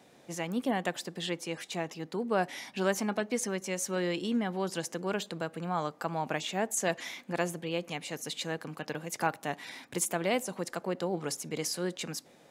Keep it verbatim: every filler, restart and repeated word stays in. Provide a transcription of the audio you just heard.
Заникина, так что пишите их в чат Ютуба. Желательно подписывайте свое имя, возраст и город, чтобы я понимала, к кому обращаться. Гораздо приятнее общаться с человеком, который хоть как-то представляется, хоть какой-то образ тебе рисует, чем с